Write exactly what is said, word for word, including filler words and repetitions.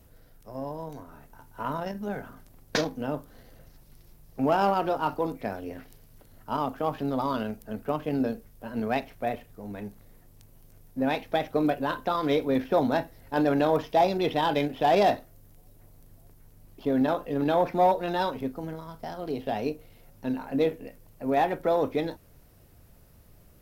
Oh my, either, I don't know. Well, I, don't, I couldn't tell you. I was crossing the line and, and crossing the, and the express coming. The express come at that time, it was summer, and there were no stainless, I didn't say it. So there was no, there was no smoking and out, you're coming like hell, you say. And this, we had approaching,